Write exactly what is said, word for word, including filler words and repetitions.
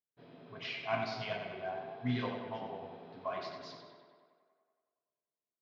which obviously on the uh, real mobile devices.